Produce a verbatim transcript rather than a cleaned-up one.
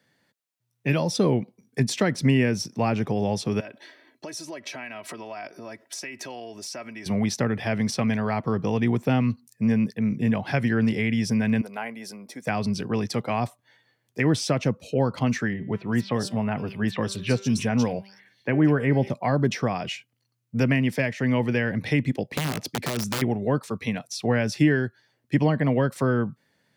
It also, it strikes me as logical also that places like China for the last, like say till the seventies, when we started having some interoperability with them, and then, in, you know, heavier in the eighties, and then in the nineties and two thousands, it really took off. They were such a poor country with resource, well, not with resources, just in general, that we were able to arbitrage the manufacturing over there and pay people peanuts because they would work for peanuts. Whereas here, people aren't going to work for